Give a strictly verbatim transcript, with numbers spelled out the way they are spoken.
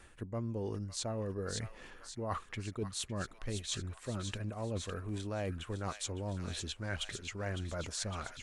Bumble and Sowerberry walked at a good smart pace in front, and Oliver, whose legs were not so long as his master's, ran by the side.